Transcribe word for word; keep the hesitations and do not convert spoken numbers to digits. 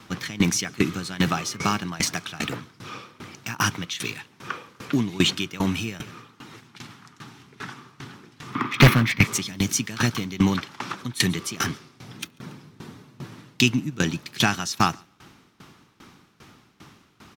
Trainingsjacke über seine weiße Bademeisterkleidung. Er atmet schwer. Unruhig geht er umher. Stefan steckt sich eine Zigarette in den Mund und zündet sie an. Gegenüber liegt Claras Vater.